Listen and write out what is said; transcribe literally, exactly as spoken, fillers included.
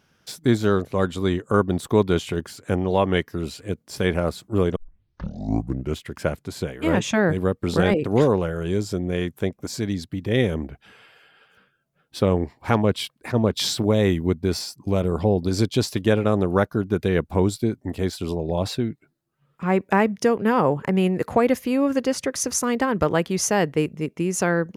These are largely urban school districts, and the lawmakers at State House really don't know what urban districts have to say, right? Yeah, sure. They represent right. the rural areas, and they think the cities be damned. So how much how much sway would this letter hold? Is it just to get it on the record that they opposed it in case there's a lawsuit? I, I don't know. I mean, quite a few of the districts have signed on, but like you said, they, they, these are